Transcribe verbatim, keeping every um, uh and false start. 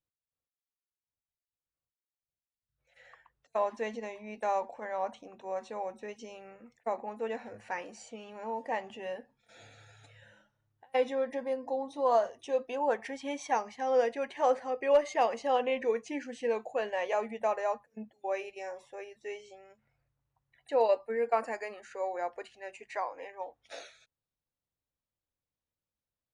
我最近的遇到困扰挺多，就我最近找工作就很烦心，因为我感觉，哎，就是这边工作就比我之前想象的，就跳槽比我想象的那种技术性的困难要遇到的要更多一点，所以最近就我不是刚才跟你说我要不停的去找那种